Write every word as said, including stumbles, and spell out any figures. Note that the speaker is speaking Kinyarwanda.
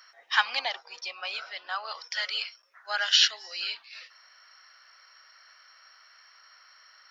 hamwe na Rwigema Yves nawe utari warashoboye